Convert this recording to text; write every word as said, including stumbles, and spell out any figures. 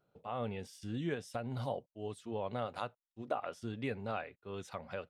八二年十月三号播出哦。那它主打的是恋爱歌唱还有